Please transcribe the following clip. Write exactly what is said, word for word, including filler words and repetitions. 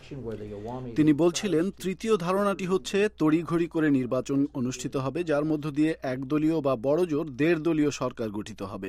তিনি বলছিলেন, তৃতীয় ধারণাটি হচ্ছে তড়িঘড়ি করে নির্বাচন অনুষ্ঠিত হবে, যার মধ্য দিয়ে একদলীয় বা বড়জোর দেড় দলীয় সরকার গঠিত হবে।